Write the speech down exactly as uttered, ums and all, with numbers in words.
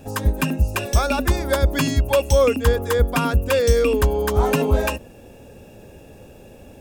Malabi where people for the party.